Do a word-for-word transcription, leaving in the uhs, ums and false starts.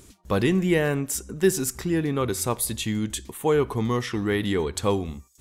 But in the end, this is clearly not a substitute for your commercial radio at home.